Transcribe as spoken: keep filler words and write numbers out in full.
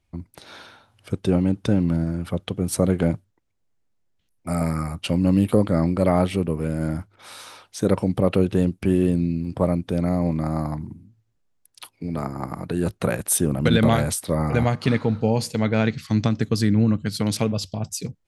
Effettivamente mi hai fatto pensare che eh, c'è un mio amico che ha un garage dove si era comprato ai tempi in quarantena una, una- degli attrezzi, una mini Quelle, ma- quelle palestra. macchine composte magari che fanno tante cose in uno, che sono salvaspazio.